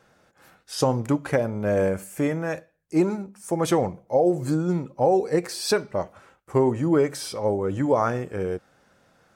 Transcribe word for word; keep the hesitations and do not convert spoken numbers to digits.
som du kan øh, finde information og viden og eksempler på U X og U I. Øh,